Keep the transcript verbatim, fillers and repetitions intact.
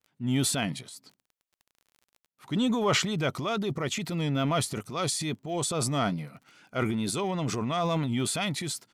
New Scientist. В книгу вошли доклады, прочитанные на мастер-классе по сознанию, организованном журналом New Scientist